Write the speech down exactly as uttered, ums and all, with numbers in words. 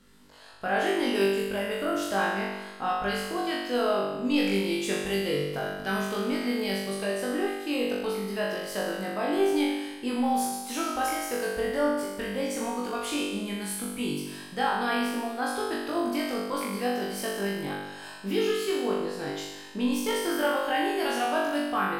Поражение легких при омикрон-штамме а, происходит а, медленнее, чем при дельта, потому что он медленнее спускается в легкие, это после девятого-десятого дня болезни, и, мол, тяжелые последствия, как при дельте, при дельте могут вообще и не наступить. Да, ну а если, мол, наступит, то где-то вот после девятого-десятого дня. Вижу сегодня, значит, Министерство здравоохранения разрабатывает памятку